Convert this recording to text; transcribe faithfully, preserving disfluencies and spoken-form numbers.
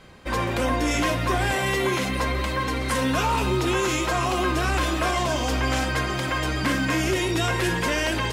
Don't be afraid to love me all night long. With me, nothing can